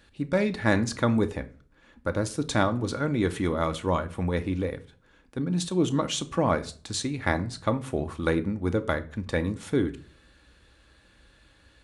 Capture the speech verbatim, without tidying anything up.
He bade Hans come with him, but as the town was only a few hours' ride from where he lived, the minister was much surprised to see Hans come forth laden with a bag containing food.